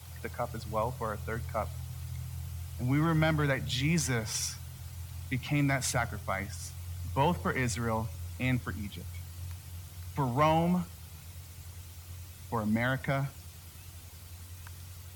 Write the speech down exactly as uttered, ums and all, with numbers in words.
the cup as well for our third cup. And we remember that Jesus became that sacrifice, both for Israel and for Egypt, for Rome, for America,